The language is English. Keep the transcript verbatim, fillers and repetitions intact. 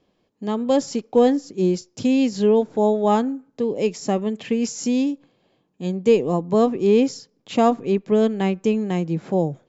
number sequence is T zero four one two eight seven three C and date of birth is twelve April nineteen ninety four